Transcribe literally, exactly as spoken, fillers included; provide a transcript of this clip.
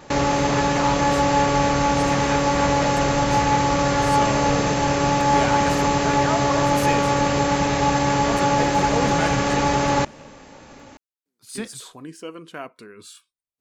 It's twenty-seven chapters.